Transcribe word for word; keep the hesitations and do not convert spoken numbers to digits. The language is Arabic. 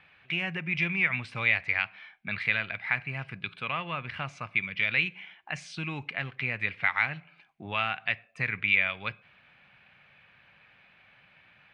القيادة بجميع مستوياتها من خلال أبحاثها في الدكتوراه، وبخاصة في مجالي السلوك القيادي الفعال والتربية والتربية